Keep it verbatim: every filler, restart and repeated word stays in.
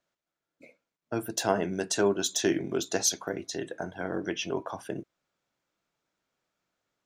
Over time, Matilda's tomb was desecrated and her original coffin.